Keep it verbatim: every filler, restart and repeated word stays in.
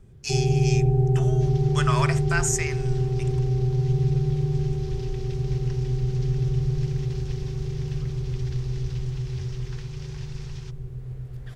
Y tú, bueno, ahora estás en, en-